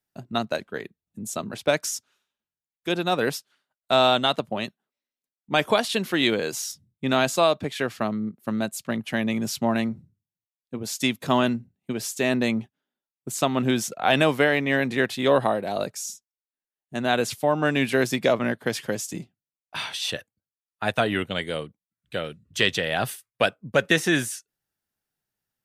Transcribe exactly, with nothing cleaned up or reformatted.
not that great in some respects, good in others. Uh, not the point. My question for you is, you know, I saw a picture from from Mets spring training this morning. It was Steve Cohen. He was standing with someone who's, I know, very near and dear to your heart, Alex, and that is former New Jersey Governor Chris Christie. Oh shit! I thought you were going to go go J J F, but but this is